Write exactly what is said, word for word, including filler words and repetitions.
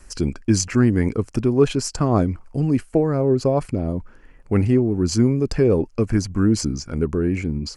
is dreaming of the delicious time, only four hours off now, when he will resume the tale of his bruises and abrasions.